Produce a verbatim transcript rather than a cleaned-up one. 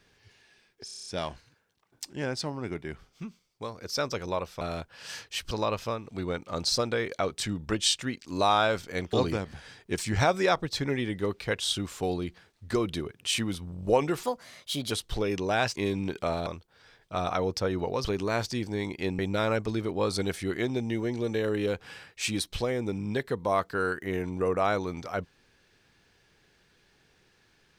So, yeah, that's what I'm going to go do. Hmm. Well, it sounds like a lot of fun. Uh, she put a lot of fun. We went on Sunday out to Bridge Street Live and Foley. Love them. If you have the opportunity to go catch Sue Foley, go do it. She was wonderful. She just played last in, uh, uh, I will tell you what was, played last evening in May ninth, I believe it was. And if you're in the New England area, she is playing the Knickerbocker in Rhode Island. I